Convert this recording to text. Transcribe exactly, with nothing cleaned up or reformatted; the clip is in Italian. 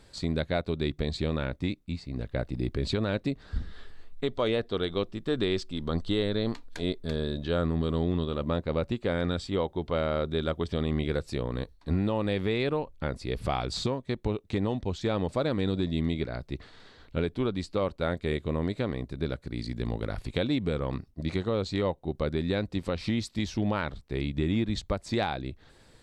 sindacato dei pensionati, i sindacati dei pensionati, e poi Ettore Gotti Tedeschi, banchiere e eh, già numero uno della Banca Vaticana, si occupa della questione immigrazione. Non è vero, anzi è falso, che, po- che non possiamo fare a meno degli immigrati. La lettura distorta anche economicamente della crisi demografica. Libero, di che cosa si occupa? Degli antifascisti su Marte, i deliri spaziali.